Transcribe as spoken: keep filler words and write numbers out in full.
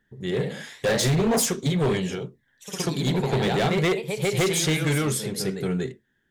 diye. Yani Cem Yılmaz çok iyi bir oyuncu. Çok, çok iyi bir komedyen ve hep, hep şey görüyoruz film sektöründe.